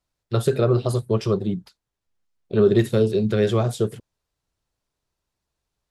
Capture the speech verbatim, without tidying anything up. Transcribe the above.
نفس الكلام اللي حصل في ماتش مدريد، اللي مدريد فاز، انت فايز واحد صفر.